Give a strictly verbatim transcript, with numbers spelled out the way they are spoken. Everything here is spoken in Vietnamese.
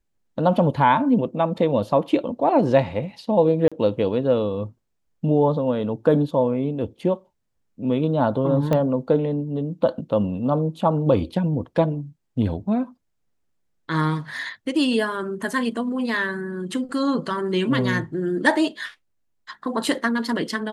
năm trăm một tháng thì một năm thêm khoảng sáu triệu nó quá là rẻ so với việc là kiểu bây giờ mua xong rồi nó kênh so với đợt trước. Mấy cái nhà tôi đang À, xem nó kênh lên đến tận tầm năm trăm bảy trăm một căn, nhiều quá. à, thế thì ờ, thật ra thì tôi mua nhà chung cư, còn nếu mà Ừ. nhà ừ, đất ấy không có chuyện tăng năm trăm bảy trăm đâu.